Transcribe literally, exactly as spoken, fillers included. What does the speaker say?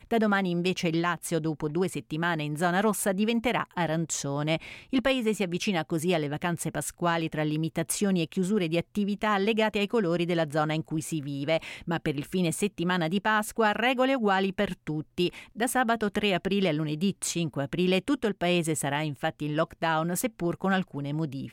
Da domani invece il Lazio, dopo due settimane in zona rossa, diventerà arancione. Il paese si avvicina così alle vacanze pasquali tra limitazioni e chiusure di attività legate ai colori della zona in cui si vive, ma per il fine settimana di Pasqua regole uguali per tutti. Da sabato tre aprile a lunedì cinque aprile tutto il paese sarà infatti in lockdown, seppur con alcune modifiche.